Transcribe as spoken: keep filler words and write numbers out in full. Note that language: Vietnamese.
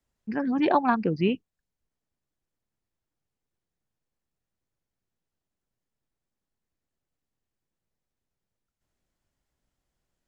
Các thứ thì ông làm kiểu gì?